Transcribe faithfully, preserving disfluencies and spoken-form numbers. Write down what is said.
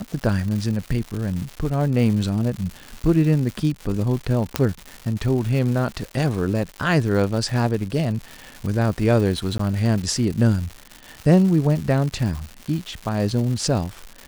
the diamonds in a paper and put our names on it and put it in the keep of the hotel clerk and told him not to ever let either of us have it again without the others was on hand to see it done. Then we went downtown, each by his own self,